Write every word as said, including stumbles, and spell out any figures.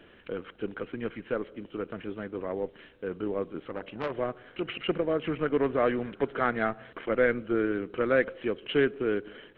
w tym kasynie oficerskim, które tam się znajdowało, była sala kinowa. Przeprowadzać różnego rodzaju spotkania, kwerendy, prelekcje, odczyty.